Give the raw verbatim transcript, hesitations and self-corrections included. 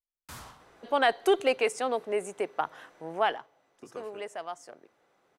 Répondre à toutes les questions, donc n'hésitez pas. Voilà, tout ce que vous voulez savoir sur lui.